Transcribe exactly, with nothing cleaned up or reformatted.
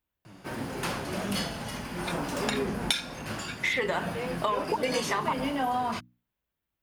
是的，呃，我对你想法。